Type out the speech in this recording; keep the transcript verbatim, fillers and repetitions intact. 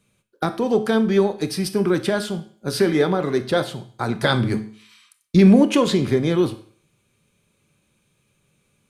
a todo cambio existe un rechazo, se le llama rechazo al cambio. Y muchos ingenieros